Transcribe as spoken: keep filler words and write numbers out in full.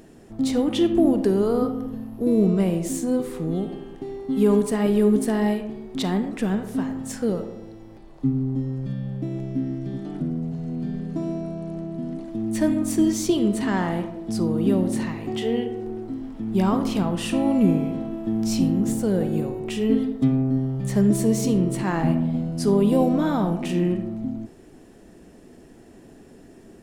求之不得，寤寐思服，悠哉悠哉，辗转反侧。参差荇菜，左右采之，窈窕淑女，琴瑟友之。参差荇菜，左右芼之。